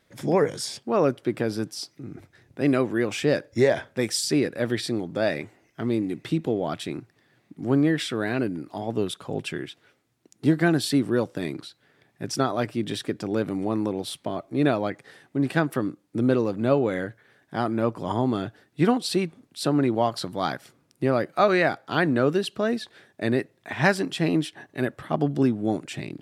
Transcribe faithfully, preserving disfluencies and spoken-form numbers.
Flores. Well, it's because it's they know real shit. Yeah. They see it every single day. I mean, people watching. When you're surrounded in all those cultures, you're going to see real things. It's not like you just get to live in one little spot. You know, like when you come from the middle of nowhere out in Oklahoma, you don't see so many walks of life. You're like, oh, yeah, I know this place, and it hasn't changed, and it probably won't change.